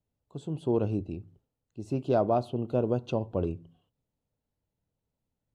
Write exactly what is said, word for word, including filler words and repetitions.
कुसुम सो रही थी। किसी की आवाज़ सुनकर वह चौंक पड़ी।